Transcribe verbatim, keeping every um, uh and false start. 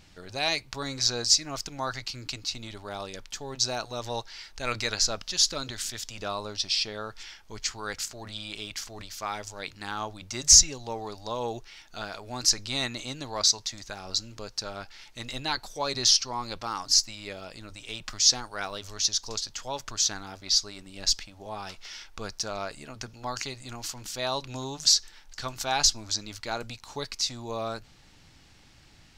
That brings us, you know, if the market can continue to rally up towards that level, that'll get us up just under fifty dollars a share, which we're at forty-eight forty-five right now. We did see a lower low uh, once again in the Russell two thousand, but uh, and, and not quite as strong a bounce. The uh, you know the eight percent rally versus close to twelve percent obviously in the S P Y. But uh, you know the market, you know, from failed moves come fast moves, and you've got to be quick to uh,